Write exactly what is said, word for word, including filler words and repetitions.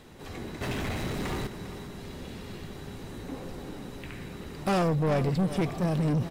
Oh boy, did he kick that in.